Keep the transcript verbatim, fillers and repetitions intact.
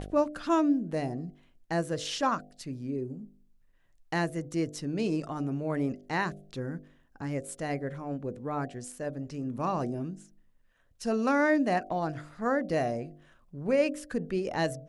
'Twill come then as a shock to you, as it did to me on the morning after I had staggered home with Roger's seventeen volumes, to learn that on her day, wigs could be as